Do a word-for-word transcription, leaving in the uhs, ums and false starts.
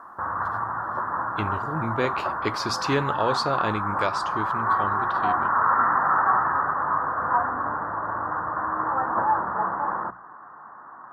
In Rumbeck existieren außer einigen Gasthöfen kaum Betriebe.